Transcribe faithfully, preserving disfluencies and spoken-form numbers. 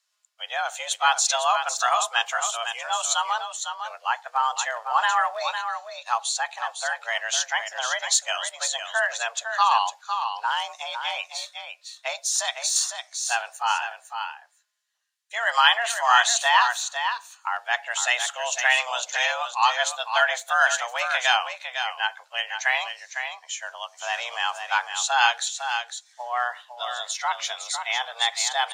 We do have a few spots still open for host mentors, so if you know someone who would like to volunteer one hour a week to help second and third graders strengthen their reading skills, please encourage them to call nine eight eight, eight six seven five. A few reminders for our staff. Our Vector Safe Schools training was due August the thirty-first, a week ago. If you've not completed your training, make sure to look for that email from Doctor Suggs for those instructions and a next steps